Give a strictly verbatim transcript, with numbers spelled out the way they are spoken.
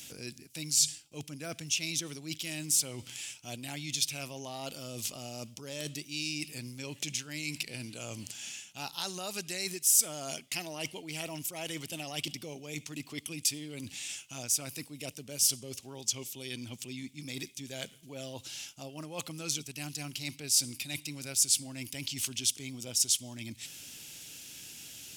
Uh, things opened up and changed over the weekend, so uh, now you just have a lot of uh, bread to eat and milk to drink. And um, uh, I love a day that's uh, kind of like what we had on Friday, but then I like it to go away pretty quickly too. And uh, so I think we got the best of both worlds, hopefully, and hopefully you, you made it through that well. I uh, want to welcome those at the downtown campus and connecting with us this morning. Thank you for just being with us this morning. And